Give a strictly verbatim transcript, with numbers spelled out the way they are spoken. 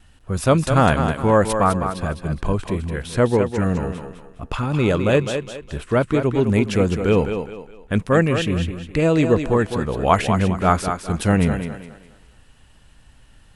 For some time, the correspondents have been posting in their several journals upon the alleged disreputable nature of the bill, and furnishing daily reports of the Washington gossip concerning it.